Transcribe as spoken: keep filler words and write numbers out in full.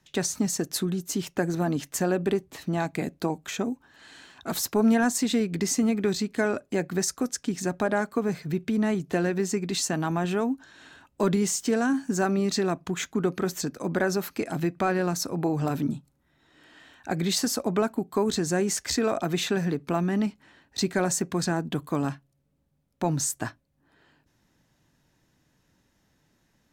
šťastně se culících takzvaných celebrit v nějaké talk show a vzpomněla si, že jí kdysi někdo říkal, jak ve skotských zapadákovech vypínají televizi, když se namažou, odjistila, zamířila pušku doprostřed obrazovky a vypálila z obou hlavní. A když se z oblaku kouře zajiskřilo a vyšlehly plameny, říkala si pořád dokola: pomsta.